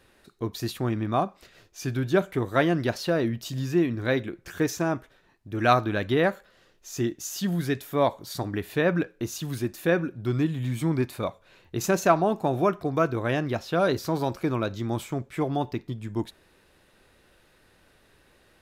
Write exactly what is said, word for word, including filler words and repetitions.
Obsession M M A, c'est de dire que Ryan Garcia a utilisé une règle très simple de l'art de la guerre, c'est si vous êtes fort, semblez faible, et si vous êtes faible, donnez l'illusion d'être fort. Et sincèrement, quand on voit le combat de Ryan Garcia, et sans entrer dans la dimension purement technique du boxe,